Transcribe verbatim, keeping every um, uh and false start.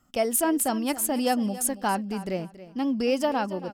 ಕೆಲ್ಸನ್ ಸಮಯಕ್ ಸರ್ಯಾಗ್ ಮುಗ್ಸಕ್ ಆಗ್ದಿದ್ರೆ ನಂಗ್ ಬೇಜಾರಾಗೋಗತ್ತೆ.